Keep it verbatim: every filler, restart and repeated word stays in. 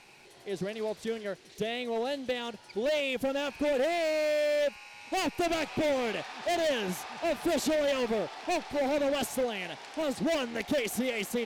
Is Randy Wolf Junior Dang will inbound. Lee from half court. Heave! Off the backboard. It is officially over. Oklahoma Wesleyan has won the K C A C